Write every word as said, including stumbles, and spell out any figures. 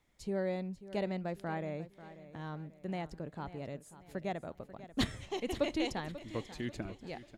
Tour in, get them in by Friday. Um, then they have to go to copy edits. Forget about book one. It's book two time. Book two time. Yeah.